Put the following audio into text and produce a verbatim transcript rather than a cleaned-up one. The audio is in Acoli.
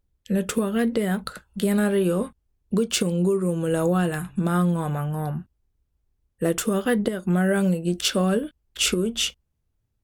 Lutwak adek gin aryo gucung gurumo lawala ma angom angom. Lutwak adek ma rangigi col, cuc